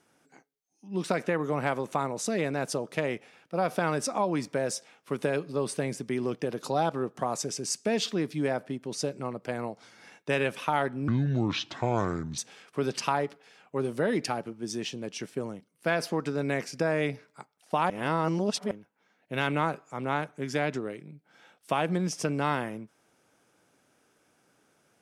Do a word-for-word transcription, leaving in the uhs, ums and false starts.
looks like they were going to have a final say, and that's okay. But I found it's always best for th- those things to be looked at a collaborative process, especially if you have people sitting on a panel that have hired numerous times for the type or the very type of position that you're filling. Fast forward to the next day, five and I'm not I'm not exaggerating. Five minutes to nine,